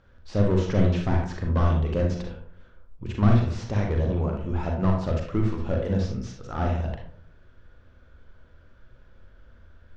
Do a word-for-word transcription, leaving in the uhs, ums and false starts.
several strange facts combined against her, which might have staggered anyone who had not such proof of her innocence as I had.